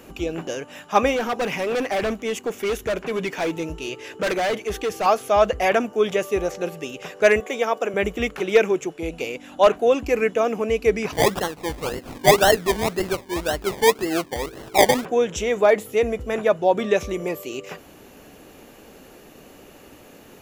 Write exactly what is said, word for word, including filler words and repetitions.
के अंदर हमें यहाँ पर हैंगमैन एडम पेज को फेस करते हुए दिखाई देंगे। बट गाइज इसके साथ साथ एडम कोल जैसे रेसलर्स भी करंटली यहाँ पर मेडिकली क्लियर हो चुके हैं और कोल के रिटर्न होने के भी हाई चांसेस है। गाइज दोनों दिलचस्प के ऊपर एडम कोल, जे वाइट, शेन मैकमैन या बॉबी लेस्ली में से